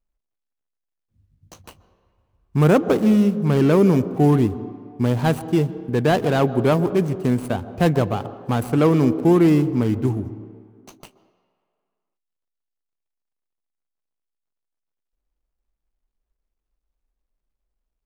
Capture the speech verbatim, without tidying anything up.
Murabba'i mai launin kore mai haske da da'ira guda hudu jikinsa ta gaba masu launin kore mai duhu.